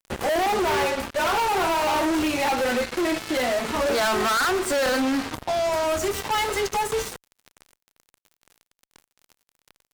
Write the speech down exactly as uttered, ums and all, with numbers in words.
Oh mein Gott! Uli, wir haben eine Küche. Ja, Wahnsinn. Oh, sie freuen sich, dass ich